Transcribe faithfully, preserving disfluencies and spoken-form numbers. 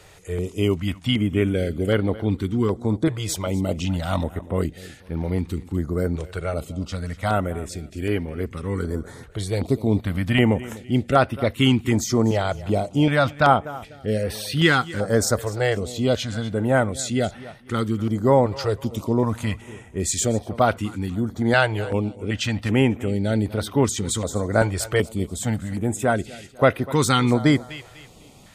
eh, e obiettivi del governo Conte due o Conte bis, ma immaginiamo che poi nel momento in cui il governo otterrà la fiducia delle Camere sentiremo le parole del Presidente Conte, vedremo in pratica che intenzioni abbia. In realtà eh, sia Elsa Fornero, sia Cesare Damiano, sia Claudio Durigon, cioè tutti coloro che eh, si sono occupati negli ultimi anni o recentemente o in anni trascorsi, ma insomma sono grandi esperti delle questioni previdenziali, qualche cosa hanno detto